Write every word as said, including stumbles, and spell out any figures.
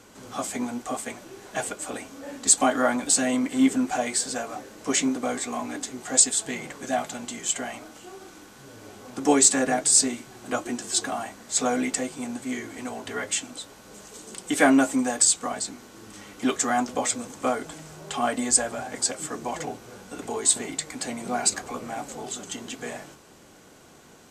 huffing and puffing effortfully, despite rowing at the same even pace as ever, pushing the boat along at impressive speed without undue strain. The boy stared out to sea and up into the sky, slowly taking in the view in all directions. He found nothing there to surprise him. He looked around the bottom of the boat, tidy as ever except for a bottle at the boy's feet containing the last couple of mouthfuls of ginger beer.